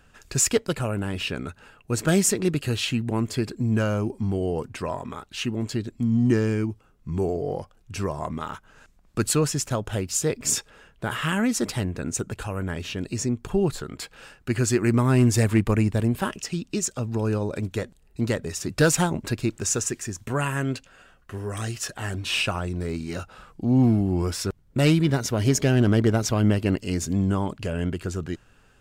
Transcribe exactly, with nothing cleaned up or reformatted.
to skip the coronation was basically because she wanted no more drama. She wanted no more drama. But sources tell Page Six that Harry's attendance at the coronation is important because it reminds everybody that in fact he is a royal, and get and get this, it does help to keep the Sussex's brand bright and shiny. Ooh, so maybe that's why he's going, and maybe that's why Meghan is not going, because of the